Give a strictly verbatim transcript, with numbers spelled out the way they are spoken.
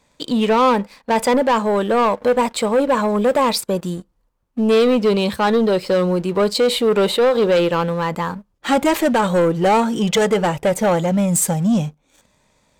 ایران، وطن بهاءالله، به بچه‌های بهاءالله درس بدی. نمیدونین خانم دکتر مودی با چه شور و شوقی به ایران اومدم. هدف بهاءالله ایجاد وحدت عالم انسانیه.